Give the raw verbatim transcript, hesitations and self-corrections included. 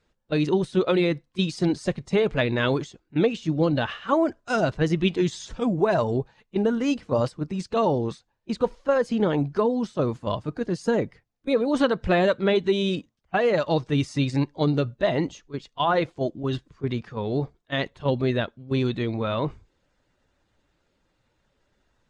but he's also only a decent second tier player now, which makes you wonder how on earth has he been doing so well in the league for us with these goals. He's got thirty-nine goals so far, for goodness sake. But yeah, we also had a player that made the player of the season on the bench, which I thought was pretty cool. And it told me that we were doing well.